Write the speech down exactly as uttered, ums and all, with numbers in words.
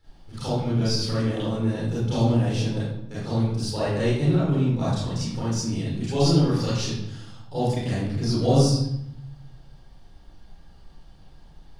Collingwood versus Fremantle and the, the domination that, that Collingwood displayed, they ended up winning by twenty points in the end, which wasn't a reflection of the game because it was